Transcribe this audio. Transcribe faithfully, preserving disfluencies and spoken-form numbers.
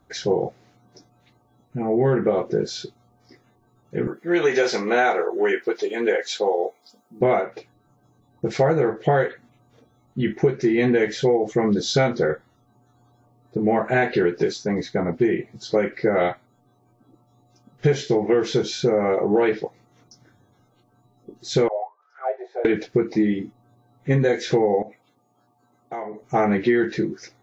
So, now a word about this. It really doesn't matter where you put the index hole, but the farther apart you put the index hole from the center, the more accurate this thing's going to be. It's like uh, pistol versus uh, a rifle. So I decided to put the index hole out on a gear tooth.